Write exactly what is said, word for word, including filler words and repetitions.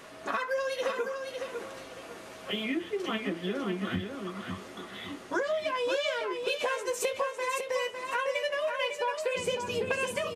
I really do. I really do. You seem like a Jew. Really, I am. Because the simple fact that I don't even know an Xbox three sixty, but I still